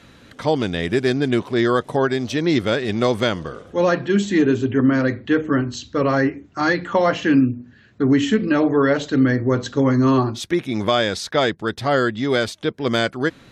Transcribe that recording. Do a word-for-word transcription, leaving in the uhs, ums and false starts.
culminated in the nuclear accord in Geneva in November. Well, I do see it as a dramatic difference, but I, I caution that we shouldn't overestimate what's going on. Speaking via Skype, retired U S diplomat Rick